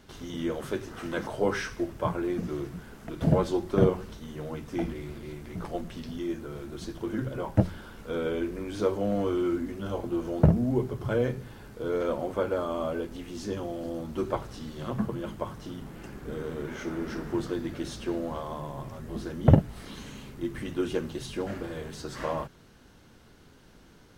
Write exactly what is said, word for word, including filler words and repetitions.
qui en fait est une accroche pour parler de, de trois auteurs qui ont été les, les, les grands piliers de, de cette revue. Alors, euh, nous avons euh, une heure devant nous à peu près. Euh, on va la, la diviser en deux parties. Hein. Première partie, euh, je, je poserai des questions à, à nos amis. Et puis deuxième question, ben, ça sera